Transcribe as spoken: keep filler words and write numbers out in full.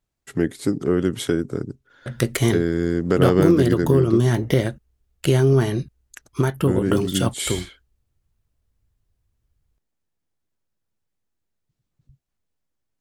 Düşmek için öyle bir şeydi hani. Teken Ee, dok beraber de mume golo me gidemiyordu. adek ki ang'wen matuko Öyle dong chok ilginç. tum.